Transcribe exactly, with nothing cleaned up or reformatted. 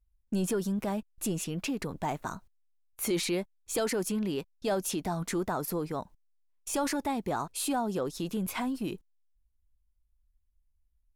你就应该进行这种拜访。此时，销售经理要起到主导作用，销售代表需要有一定参与。